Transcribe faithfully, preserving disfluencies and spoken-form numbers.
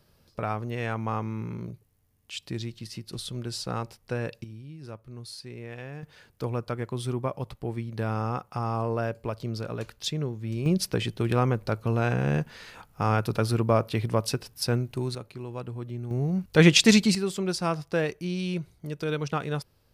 správně, já mám čtyři tisíce osmdesát Ti, zapnu si je, tohle tak jako zhruba odpovídá, ale platím za elektřinu víc, takže to uděláme takhle a je to tak zhruba těch dvacet centů za kilowatthodinu. Takže čtyři tisíce osmdesát Ti, mě to jede možná i na